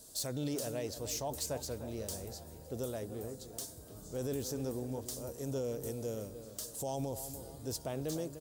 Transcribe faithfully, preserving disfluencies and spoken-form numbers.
suddenly arise, for shocks that suddenly arise to the livelihoods, whether it's in the room of, uh, in the in the form of this pandemic